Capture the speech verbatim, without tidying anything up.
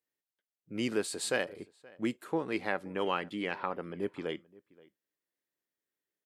Needless to say, we currently have no idea how to manipulate